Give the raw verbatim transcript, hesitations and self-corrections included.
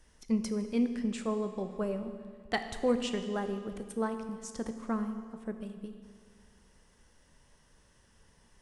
into an incontrollable wail that tortured Letty with its likeness to the crying of her baby.